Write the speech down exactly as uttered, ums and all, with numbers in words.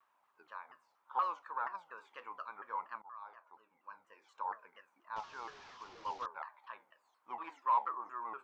The Giants. Carlos Carrasco is scheduled to undergo an M R I after leaving Wednesday's start against the Astros with lower back tightness. Luis Robert